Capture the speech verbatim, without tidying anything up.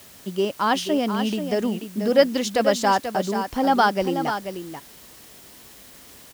ಗೆ ಆಶ್ರಯ ನೀಡಿದ್ದರೂ ದುರದೃಷ್ಟವಶಾತ್ ಅದು ಫಲವಾಗಲಿಲ್ಲ.